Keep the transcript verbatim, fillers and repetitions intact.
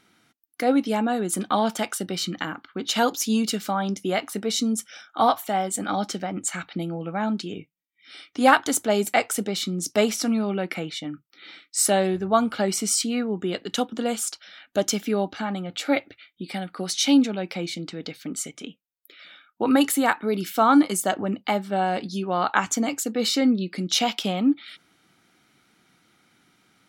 Go With Yamo is an art exhibition app which helps you to find the exhibitions, art fairs and art events happening all around you. The app displays exhibitions based on your location, so the one closest to you will be at the top of the list, but if you're planning a trip, you can of course change your location to a different city. What makes the app really fun is that whenever you are at an exhibition, you can check in